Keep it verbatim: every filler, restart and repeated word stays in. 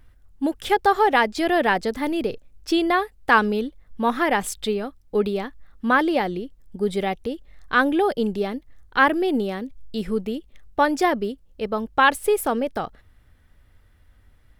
ମୁଖ୍ୟତଃ ରାଜ୍ୟର ରାଜଧାନୀରେ ଚୀନା, ତାମିଲ, ମହାରାଷ୍ଟ୍ରୀୟ, ଓଡ଼ିଆ, ମାଲୟାଲୀ, ଗୁଜରାଟୀ, ଆଙ୍ଗ୍ଲୋ-ଇଣ୍ଡିଆନ, ଆର୍ମେନିଆନ, ଇହୁଦୀ, ପଞ୍ଜାବୀ ଏବଂ ପାର୍ସୀ ସମେତ